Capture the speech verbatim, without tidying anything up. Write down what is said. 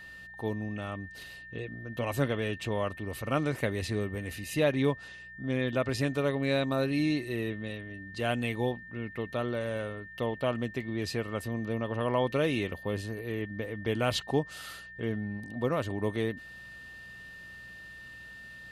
con una eh, donación que había hecho Arturo Fernández, que había sido el beneficiario. Eh, la presidenta de la Comunidad de Madrid eh, me, ya negó total, eh, totalmente que hubiese relación de una cosa con la otra, y el juez eh, Velasco, eh, bueno, aseguró que